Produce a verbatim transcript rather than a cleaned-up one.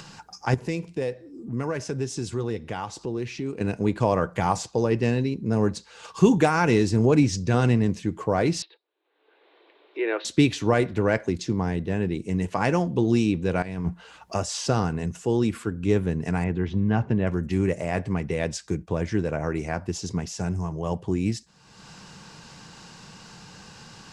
I think that, remember I said this is really a gospel issue, and we call it our gospel identity. In other words, who God is and what he's done in and through Christ, you know, speaks right directly to my identity. And if I don't believe that I am a son and fully forgiven, and I there's nothing to ever do to add to my dad's good pleasure that I already have, this is my son who I'm well pleased,